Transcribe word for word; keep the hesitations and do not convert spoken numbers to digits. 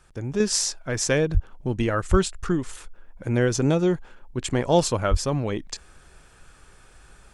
Then this, I said, will be our first proof, and there is another which may also have some weight.